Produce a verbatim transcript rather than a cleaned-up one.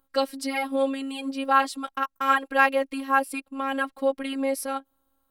कफ जे होमिनिन जीवाश्म आ आन प्रागैतिहासिक मानव खोपड़ी मे सँ